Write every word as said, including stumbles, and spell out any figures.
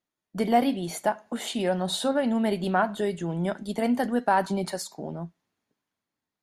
Della rivista uscirono solo i numeri di maggio e giugno di trentadue pagine ciascuno.